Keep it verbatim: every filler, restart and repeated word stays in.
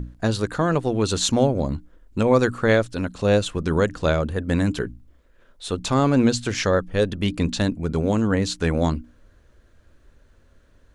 As the carnival was a small one, no other craft in a class with the Red Cloud had been entered, so Tom and Mister Sharp had to be content with the one race they won.